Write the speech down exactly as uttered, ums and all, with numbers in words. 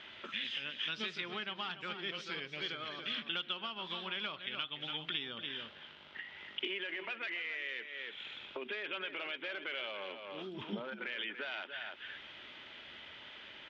No, no sé si es bueno o malo, no sé, no pero sé. Lo tomamos como un elogio, no como un cumplido. Y lo que pasa que ustedes son de prometer, pero uh, no de realizar.